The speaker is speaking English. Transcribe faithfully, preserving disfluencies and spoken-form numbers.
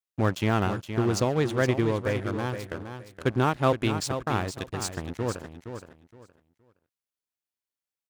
Morgiana, who was always ready to obey her master, could not help being surprised at his strange order.